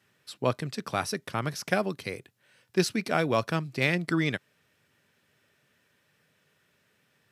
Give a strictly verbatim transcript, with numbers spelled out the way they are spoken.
Welcome to Classic Comics Cavalcade. This week I welcome Dan Guarino.